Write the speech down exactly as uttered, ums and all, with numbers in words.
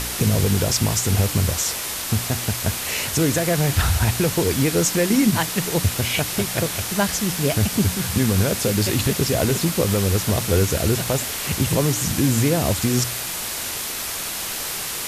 Genau, wenn du das machst, dann hört man das. So, ich sage einfach Hallo, Iris Berlin. Hallo. Du machst mich mehr. Nee, man hört es ja. Ich finde das ja alles super, wenn man das macht, weil das ja alles passt. Ich freue mich sehr auf dieses